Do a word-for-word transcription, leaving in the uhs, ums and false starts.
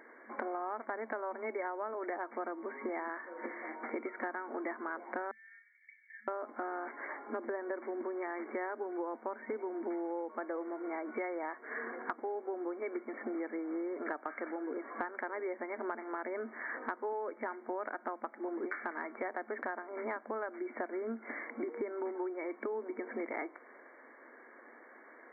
Telur, tadi telurnya di awal udah aku rebus ya. Jadi sekarang udah mateng. Uh, ngeblender bumbunya aja, bumbu opor sih bumbu pada umumnya aja ya. Aku bumbunya bikin sendiri, nggak pakai bumbu instan karena biasanya kemarin-kemarin aku campur atau pakai bumbu instan aja. Tapi sekarang ini aku lebih sering bikin bumbunya itu bikin sendiri aja.